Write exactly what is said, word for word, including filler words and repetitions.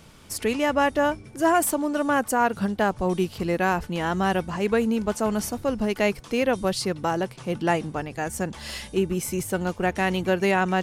अस्ट्रेलियाबाट जहाँ समुद्रमा चार घण्टा पौडी खेलेर आफ्नी आमा र भाइ बहिनी बचाउन सफल भएका एक तेह्र वर्षीय बालक हेडलाइन बनेका छन्। एबीसीसँग कुराकानी गर्दै आमा